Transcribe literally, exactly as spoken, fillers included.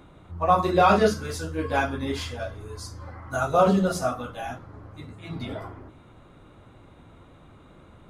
One of the largest masonry dam in Asia is Nagarjuna Sagar Dam in India.